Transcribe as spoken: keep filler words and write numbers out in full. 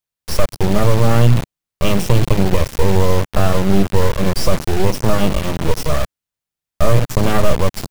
sucks with another line, and same thing with that solo uh, removal, and it sucks with this line and this line. Alright, so now that looks